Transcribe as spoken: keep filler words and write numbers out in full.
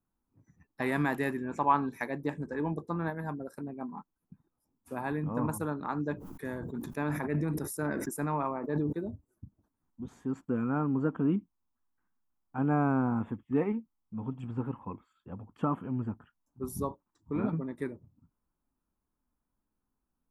ايام اعدادي، لان طبعا الحاجات دي احنا تقريبا بطلنا نعملها لما دخلنا جامعه. فهل انت اه مثلا عندك آه، كنت بتعمل الحاجات دي وانت في سنة في ثانوي او اعدادي وكده؟ بص يا اسطى، يعني انا المذاكره دي، انا في ابتدائي ما كنتش بذاكر خالص، يعني ما كنتش اعرف ايه المذاكره. بالظبط، كلنا تمام. كنا كده.